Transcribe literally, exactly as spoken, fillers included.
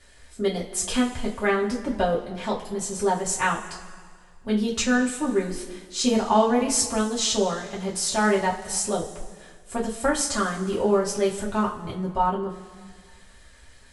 minutes Kemp had grounded the boat and helped Missus Levis out. When he turned for Ruth, she had already sprung ashore and had started up the slope. For the first time, the oars lay forgotten in the bottom of